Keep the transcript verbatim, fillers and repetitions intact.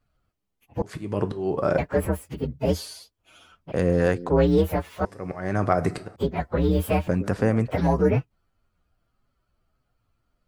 وفي برضو آه، قصص بتبقاش آه، كويسة في فترة معينة بعد كده. تبقى كويسة في فانت فاهم انت الموضوع ده.